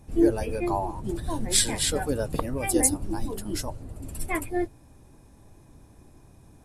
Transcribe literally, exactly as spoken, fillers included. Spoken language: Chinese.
越来越高昂，使社会的贫弱阶层难以承受。